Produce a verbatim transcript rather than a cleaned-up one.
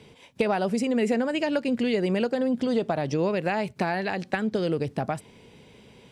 que va a la oficina y me dice, no me digas lo que incluye, dime lo que no incluye para yo, ¿verdad?, estar al tanto de lo que está pasando.